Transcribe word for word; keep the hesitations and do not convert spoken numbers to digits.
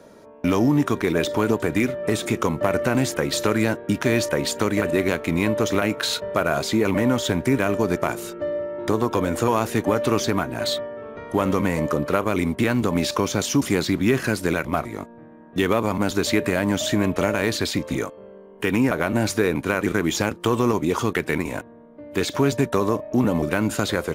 Lo único que les puedo pedir, es que compartan esta historia, y que esta historia llegue a quinientos likes, para así al menos sentir algo de paz. Todo comenzó hace cuatro semanas. Cuando me encontraba limpiando mis cosas sucias y viejas del armario. Llevaba más de siete años sin entrar a ese sitio. Tenía ganas de entrar y revisar todo lo viejo que tenía. Después de todo, una mudanza se acercó.